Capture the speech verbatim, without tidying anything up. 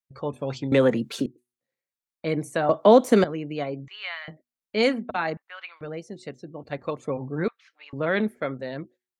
cultural humility piece. And so ultimately, the idea is by building relationships with multicultural groups, we learn from them,